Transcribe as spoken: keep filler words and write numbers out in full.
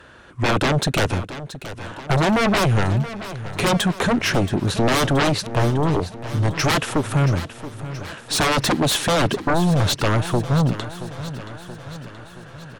rode on together, and on their way home came to a country that was laid waste by war and a dreadful famine, so that it was feared all must die for want.